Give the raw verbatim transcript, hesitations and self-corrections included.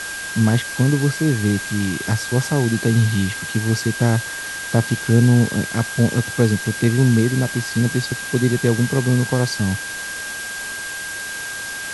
Mas quando você vê que a sua saúde está em risco, que você está tá ficando a ponto, por exemplo, eu teve um medo na piscina, pensou que poderia ter algum problema no coração.